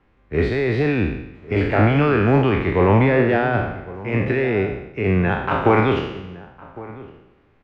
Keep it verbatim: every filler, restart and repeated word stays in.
Ese es el, el camino del mundo, y que Colombia ya entre en acuerdos